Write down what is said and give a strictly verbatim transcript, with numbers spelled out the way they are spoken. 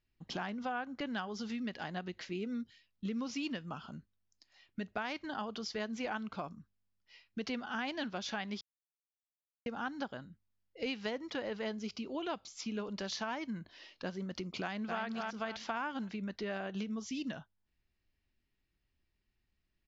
Kleinwagen genauso wie mit einer bequemen Limousine machen. Mit beiden Autos werden Sie ankommen. Mit dem einen wahrscheinlich mit dem anderen. Eventuell werden sich die Urlaubsziele unterscheiden, da Sie mit dem Kleinwagen nicht so weit fahren wie mit der Limousine.